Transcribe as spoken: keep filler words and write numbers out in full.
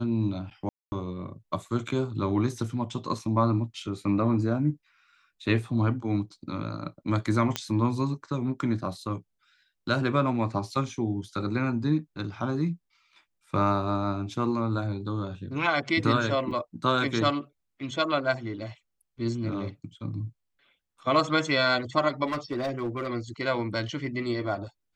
عشان حوار أفريقيا لو لسه في ماتشات أصلا بعد ماتش سان داونز يعني. شايفهم هيبقوا مت- آه، مركزين على ماتش سان داونز أكتر، ممكن يتعثروا. الأهلي بقى لو ما تعثرش واستغلنا دي الحالة دي، فإن شاء الله الأهلي الدوري الأهلي. لا أنت اكيد ان شاء رأيك الله. أنت ان رأيك شاء إيه؟ الله. ان شاء الله الاهلي الاهلي باذن يا رب الله. إن شاء الله. خلاص ماشي، نتفرج بقى ماتش الاهلي وبيراميدز كده ونبقى نشوف الدنيا ايه بعدها.